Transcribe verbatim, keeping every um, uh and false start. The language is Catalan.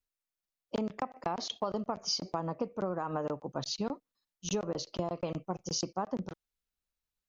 En cap cas poden participar en aquest programa d'ocupació joves que hagin participat en processos.